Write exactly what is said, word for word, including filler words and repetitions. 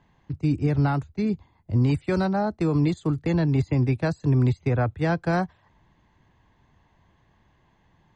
Ity herinandro ity ny fionana teo amin'ny solotena ny sendika sy ny ministera mpiaka